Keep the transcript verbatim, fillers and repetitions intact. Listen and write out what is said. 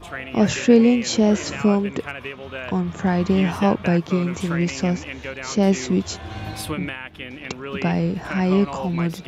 Australian shares firmed on Friday, helped by gains in resource shares which by higher commodity